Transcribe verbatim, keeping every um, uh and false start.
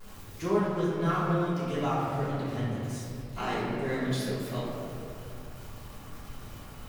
Jordan was not willing to give up her independence. I very much so felt that.